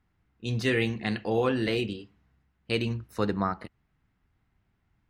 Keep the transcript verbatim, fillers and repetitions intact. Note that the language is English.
Injuring an old lady heading for the market.